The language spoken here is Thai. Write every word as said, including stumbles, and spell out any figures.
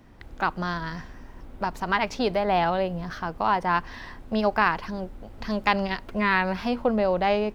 กลับมาแบบสามารถแอคทีฟได้แล้วอะไรอย่างเงี้ยค่ะก็อาจจะมีโอกาสทางทางการงานให้คุณเบลได้